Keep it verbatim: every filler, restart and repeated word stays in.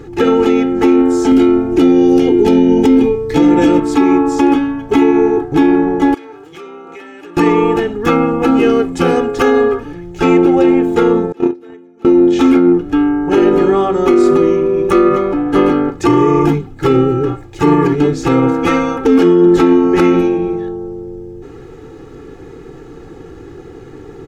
Don't eat meats. Ooh, ooh. Cut out sweets. Ooh, ooh. You'll get a pain and ruin your tum-tum. Keep away from hooch when you're on a spree. Take good care of yourself. You belong to me.